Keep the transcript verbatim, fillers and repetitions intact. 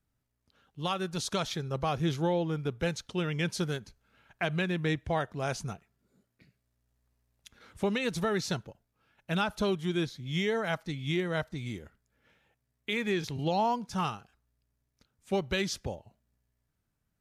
A lot of discussion about his role in the bench clearing incident at Minute Maid Park last night. For me, it's very simple. And I've told you this year after year after year. It is long time for baseball